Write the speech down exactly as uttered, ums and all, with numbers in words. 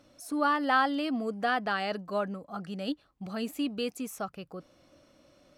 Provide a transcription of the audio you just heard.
सुआलालले मुद्दा दायर गर्नुअघि नै भैँसी बेचिसकेको